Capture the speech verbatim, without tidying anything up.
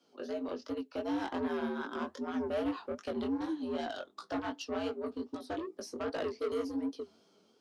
وزي ما قُلت لِك كده أنا قعدت معاها امبارح واتكلمنا، هي اقتنعت شوية بوجهة نظري، بس برضه قالت لي: "لازم أنتِ